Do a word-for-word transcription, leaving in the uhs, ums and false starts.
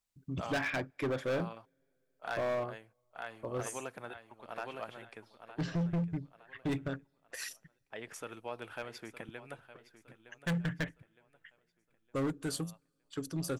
اه بتضحك كده، فاهم؟ اه ايوه اه. ايوه ايوه، انا بقول فبس. لك انا ده انا عارفه عشان كده. هيكسر البعد الخامس ويكلمنا. طب انت شفت شفت مسلسل